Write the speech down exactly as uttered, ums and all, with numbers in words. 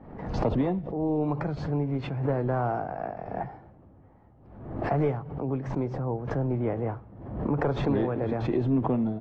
¿Estás bien? وما كرهتش تغني لي شي وحده على عليها، نقول لك سميتها وتغني لي عليها، ما كرهتش موال عليها. شي اسم نكون